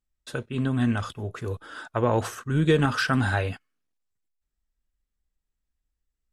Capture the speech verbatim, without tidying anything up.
Verbindungen nach Tokio, aber auch Flüge nach Shanghai.